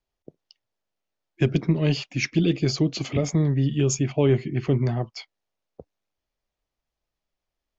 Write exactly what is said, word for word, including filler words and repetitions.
Wir bitten euch, die Spielecke so zu verlassen, wie ihr sie vorgefunden habt.